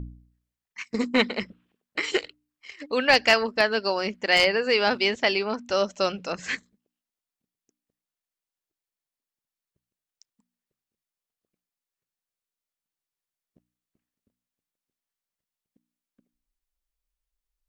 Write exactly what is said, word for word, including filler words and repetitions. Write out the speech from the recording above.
Uno acá buscando como distraerse y más bien salimos todos tontos.